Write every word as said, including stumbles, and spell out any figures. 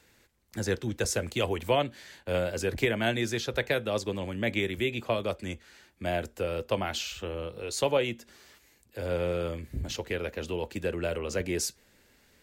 ezért úgy teszem ki, ahogy van, ezért kérem elnézéseteket, de azt gondolom, hogy megéri végighallgatni, mert Tamás szavait, sok érdekes dolog kiderül erről az egész